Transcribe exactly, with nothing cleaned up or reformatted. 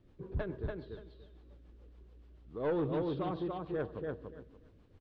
repentance. Those who sought it carefully